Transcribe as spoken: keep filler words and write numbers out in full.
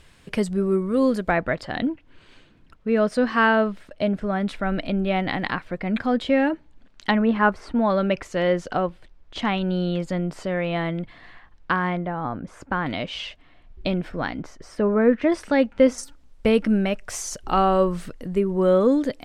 because we were ruled by Britain. We also have influence from Indian and African culture, and we have smaller mixes of Chinese and Syrian and um, Spanish influence. So we're just like this big mix of the world